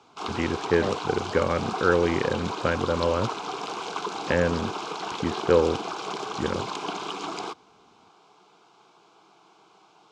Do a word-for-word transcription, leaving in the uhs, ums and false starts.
Adidas kids that have gone early and signed with M L S, and he's still, you know,